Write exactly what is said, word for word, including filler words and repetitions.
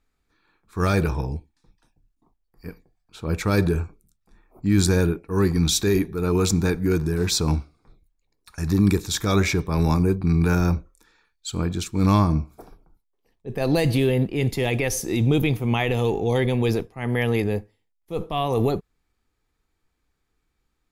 for Idaho. Yep. So I tried to use that at Oregon State, but I wasn't that good there, so I didn't get the scholarship I wanted, and uh, so I just went on. But that led you in, into, I guess, moving from Idaho, Oregon. Was it primarily the football, or what?